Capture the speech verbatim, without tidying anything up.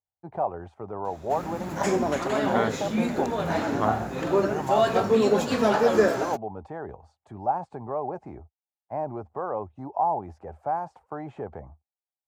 colors for their award-winning durable materials to last and grow with you. And with Burrow, you always get fast, free shipping.